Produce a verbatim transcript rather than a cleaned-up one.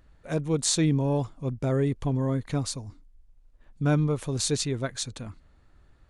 Edward Seymour of Bury Pomeroy Castle, member for the city of Exeter.